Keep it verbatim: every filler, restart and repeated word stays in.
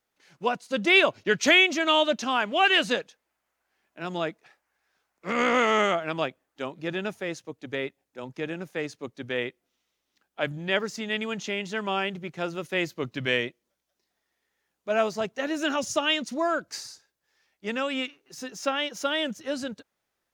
What's the deal? You're changing all the time. What is it? And I'm like, Ugh. and I'm like, don't get in a Facebook debate. Don't get in a Facebook debate. I've never seen anyone change their mind because of a Facebook debate. But I was like, that isn't how science works. You know, you, science, science isn't